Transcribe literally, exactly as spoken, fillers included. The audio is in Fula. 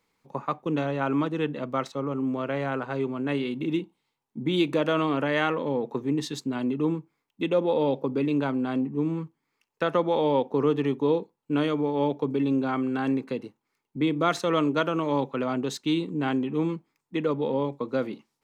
ko hakkunde Real Madrid e Barcelona mo Real haymo nayi e didi bi gadano Real o ko Vinicius nani dum didobo o ko Bellingham nani dum tatobo o ko Rodrigo nayobo o ko Bellingham nani kadi bi Barcelona gadano o ko Lewandowski nani dum didobo o ko Gavi